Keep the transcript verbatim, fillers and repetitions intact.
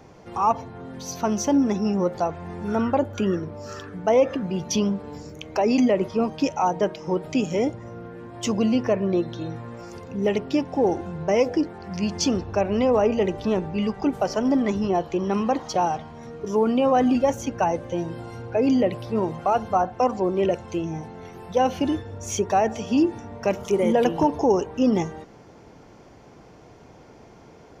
आप फंक्शन नहीं होता। नंबर तीन, बैक बीचिंग। कई लड़कियों की आदत होती है चुगली करने की। लड़के को बैक बीचिंग करने वाली लड़कियां बिल्कुल पसंद नहीं आती। नंबर चार, रोने वाली या शिकायतें। कई लड़कियों बात बात पर रोने लगती हैं या फिर शिकायत ही करती रहती हैं। लड़कों को इन